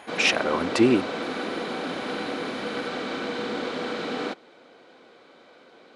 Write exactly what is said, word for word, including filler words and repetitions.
Shadow indeed.